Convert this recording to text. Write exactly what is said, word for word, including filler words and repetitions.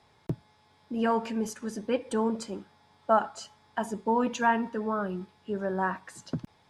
The alchemist was a bit daunting, but, as the boy drank the wine, he relaxed.